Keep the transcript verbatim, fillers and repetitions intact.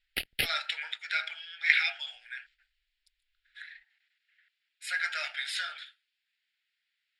Claro, tomando cuidado pra não errar a mão, né? Sabe o que eu tava pensando?